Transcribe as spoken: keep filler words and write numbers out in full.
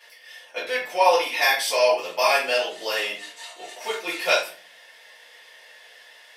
A good quality hacksaw with a bimetal blade will quickly cut